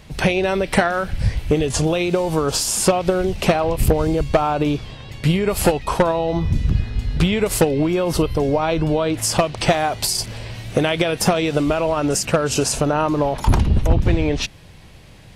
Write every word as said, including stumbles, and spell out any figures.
paint on the car, and it's laid over a Southern California body. Beautiful chrome, beautiful wheels with the wide whites, hubcaps, and I gotta tell you, the metal on this car is just phenomenal. Opening and